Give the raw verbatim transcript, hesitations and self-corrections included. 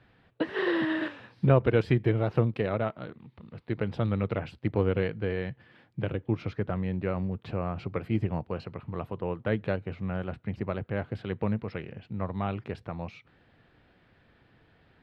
No, pero sí, tienes razón que ahora estoy pensando en otros tipos de, de, de recursos que también llevan mucha superficie, como puede ser, por ejemplo, la fotovoltaica, que es una de las principales pegas que se le pone. Pues oye, es normal que estamos